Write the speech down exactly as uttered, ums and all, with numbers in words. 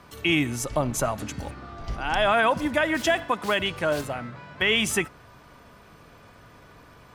is unsalvageable. I, I hope you've got your checkbook ready, because I'm basic.